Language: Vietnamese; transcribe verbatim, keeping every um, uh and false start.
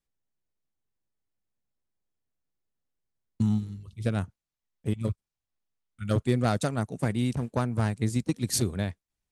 Ừm, thì xem nào. Thì đầu, đầu tiên vào chắc là cũng phải đi tham quan vài cái di tích lịch sử này.